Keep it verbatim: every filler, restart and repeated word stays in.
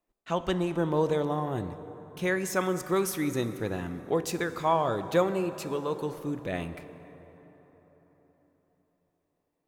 Help a neighbor mow their lawn. Carry someone's groceries in for them or to their car. Donate to a local food bank.